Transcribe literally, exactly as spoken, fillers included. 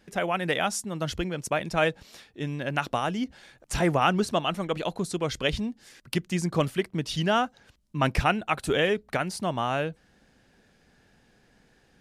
Taiwan in der ersten und dann springen wir im zweiten Teil in, nach Bali. Taiwan müssen wir am Anfang, glaube ich, auch kurz drüber sprechen. Gibt diesen Konflikt mit China. Man kann aktuell ganz normal